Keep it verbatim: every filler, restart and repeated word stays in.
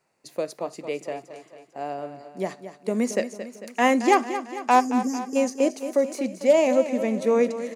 first party data. Um, yeah, don't miss it. And yeah, um, that is it for today. I hope you've enjoyed